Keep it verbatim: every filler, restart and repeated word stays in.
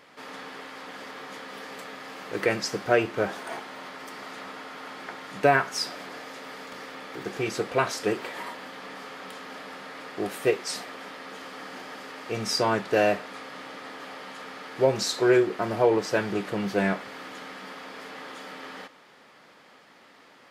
against the paper. That, the piece of plastic, will fit inside there. One screw and the whole assembly comes out.